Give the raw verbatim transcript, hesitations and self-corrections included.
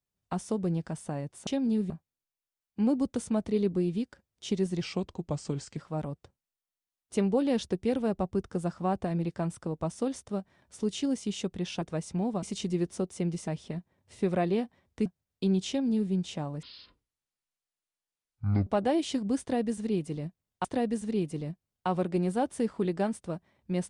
особо не касается. Чем не уверен? Мы будто смотрели боевик через решетку посольских ворот. Тем более, что первая попытка захвата американского посольства случилась еще при шестьдесят восьмом тысяча девятьсот семидесятом в феврале и ничем не увенчалась. Нападающих быстро обезвредили, быстро обезвредили, а в организации хулиганства место